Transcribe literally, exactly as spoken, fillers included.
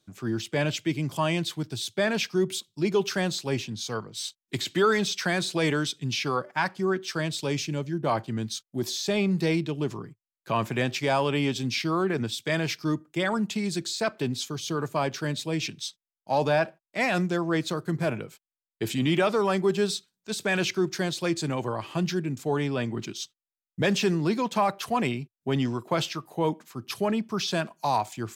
And for your Spanish-speaking clients, with the Spanish Group's legal translation service. Experienced translators ensure accurate translation of your documents with same-day delivery. Confidentiality is ensured, and the Spanish Group guarantees acceptance for certified translations. All that, and their rates are competitive. If you need other languages, the Spanish Group translates in over one hundred forty languages. Mention Legal Talk twenty when you request your quote for twenty percent off your